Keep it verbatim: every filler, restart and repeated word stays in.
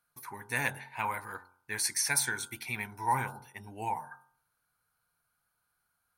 Both were dead, however; their successors became embroiled in war.